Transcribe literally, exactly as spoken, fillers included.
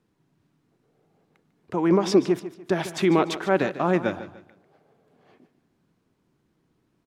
But we mustn't give death too much credit either.